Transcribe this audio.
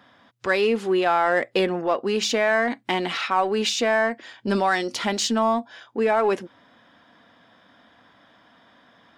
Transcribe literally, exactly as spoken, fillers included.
brave we are in what we share and how we share, the more intentional we are with